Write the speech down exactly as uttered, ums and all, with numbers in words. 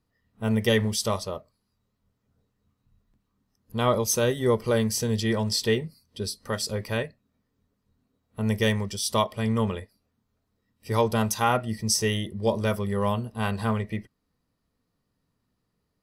and the game will start up. Now it will say you are playing Synergy on Steam, just press OK, and the game will just start playing normally. If you hold down tab, you can see what level you're on and how many people